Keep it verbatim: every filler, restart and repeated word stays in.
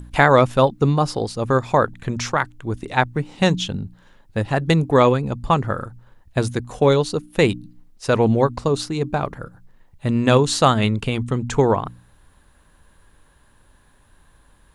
Kara felt the muscles of her heart contract with the apprehension that had been growing upon her as the coils of fate settled more closely about her, and no sign came from Turan.